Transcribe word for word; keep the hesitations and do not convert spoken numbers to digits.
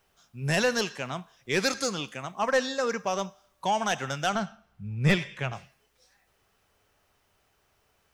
നിലനിൽക്കണം, എതിർത്ത് നിൽക്കണം. അവിടെ എല്ലാം ഒരു പദം കോമൺ ആയിട്ടുണ്ട്. എന്താണ്? നിൽക്കണം.